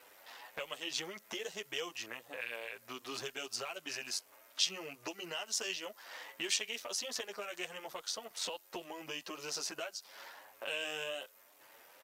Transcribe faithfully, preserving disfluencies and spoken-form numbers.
é uma região inteira rebelde, né? É, do, dos rebeldes árabes, eles tinham dominado essa região. E eu cheguei e falei assim, sem declarar guerra a nenhuma facção, só tomando aí todas essas cidades. É,